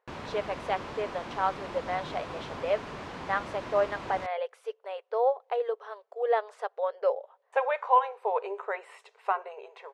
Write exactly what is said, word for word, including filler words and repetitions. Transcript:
Chief Executive ng Childhood Dementia Initiative, na ang sektor ng pananaliksik na ito ay lubhang kulang sa pondo. So we're calling for increased funding into